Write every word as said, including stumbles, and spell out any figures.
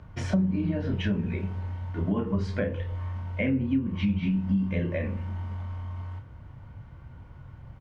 In some areas of Germany, the word was spelled M U G G E L N.